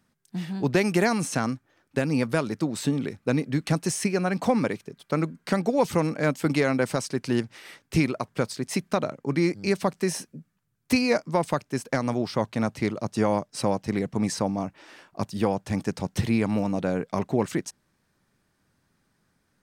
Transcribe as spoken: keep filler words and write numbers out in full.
Mm-hmm. Och den gränsen, den är väldigt osynlig. Den är, du kan inte se när den kommer riktigt. Utan du kan gå från ett fungerande festligt liv till att plötsligt sitta där. Och det är faktiskt... Det var faktiskt en av orsakerna till att jag sa till er på midsommar att jag tänkte ta tre månader alkoholfritt.